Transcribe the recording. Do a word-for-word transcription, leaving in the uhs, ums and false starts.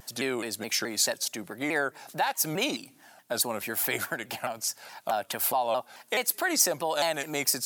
to do is make sure you set super gear. That's me as one of your favorite accounts uh, to follow. It's pretty simple, and it makes it